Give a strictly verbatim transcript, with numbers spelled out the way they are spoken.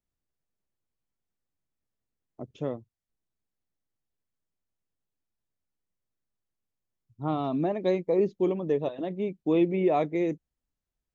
अच्छा। हाँ, मैंने कई कई स्कूलों में देखा है ना कि कोई भी आके